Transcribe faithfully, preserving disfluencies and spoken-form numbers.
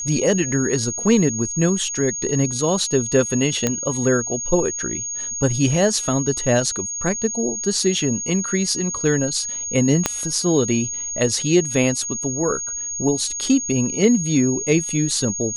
The editor is acquainted with no strict and exhaustive definition of lyrical poetry, but he has found the task of practical decision increase in clearness and in facility as he advanced with the work, whilst keeping in view a few simple